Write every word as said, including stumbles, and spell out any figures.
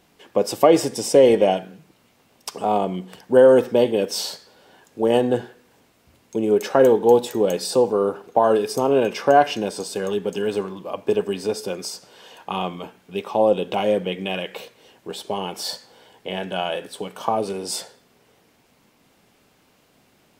But suffice it to say that um, rare earth magnets, when when you try to go to a silver bar, it's not an attraction necessarily, but there is a, a bit of resistance. Um, they call it a diamagnetic response, and uh, it's what causes